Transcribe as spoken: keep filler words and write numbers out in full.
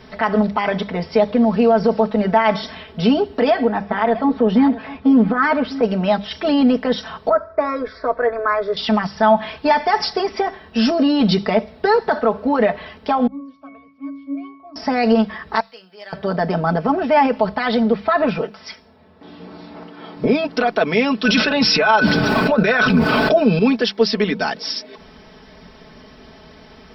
O mercado não para de crescer. Aqui no Rio, as oportunidades de emprego nessa área estão surgindo em vários segmentos, clínicas, hotéis só para animais de estimação e até assistência jurídica. É tanta procura que alguns estabelecimentos nem conseguem atender a toda a demanda. Vamos ver a reportagem do Fábio Júdice. Um tratamento diferenciado, moderno, com muitas possibilidades.